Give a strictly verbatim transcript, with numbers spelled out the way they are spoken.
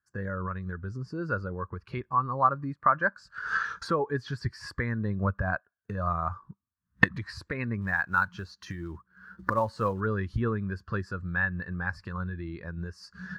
they are running their businesses, as I work with Kate on a lot of these projects. So it's just expanding what that, uh, expanding that, not just to, but also really healing this place of men and masculinity and this